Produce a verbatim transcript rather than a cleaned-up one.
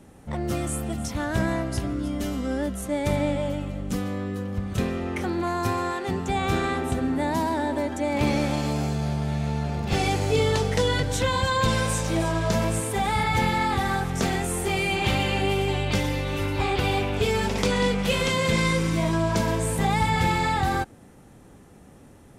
I miss the times when you would say, come on and dance another day. If you could trust yourself to see, and if you could give yourself.